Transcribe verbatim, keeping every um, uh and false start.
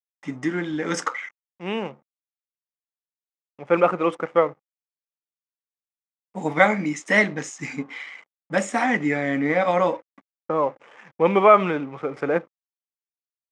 تدّي له الأوسكار. إمم. الفيلم أخد الأوسكار فعلًا. هو فعلًا يستاهل بس بس عادي يعني هي آراء. آه. المهم بقى من المسلسلات